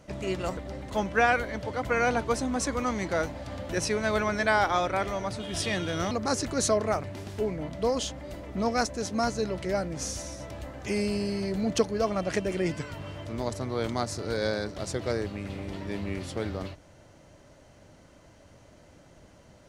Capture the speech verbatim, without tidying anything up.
Comprar, en pocas palabras, las cosas más económicas y así de una igual manera ahorrar lo más suficiente, ¿no? Lo básico es ahorrar, uno. Dos, no gastes más de lo que ganes y mucho cuidado con la tarjeta de crédito. No gastando de más eh, acerca de mi, de mi sueldo, ¿no?